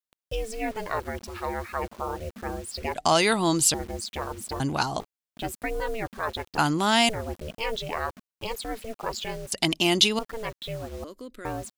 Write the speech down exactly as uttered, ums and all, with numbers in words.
Easier than ever to hire high-quality pros to get all your home service jobs done well. Just bring them your project online or with the Angie app, answer a few questions, and Angie will connect you with local pros